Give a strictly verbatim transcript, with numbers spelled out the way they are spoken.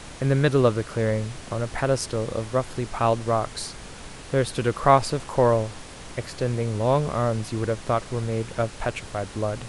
In the middle of the clearing, on a pedestal of roughly piled rocks, there stood a cross of coral, extending long arms you would have thought were made of petrified blood.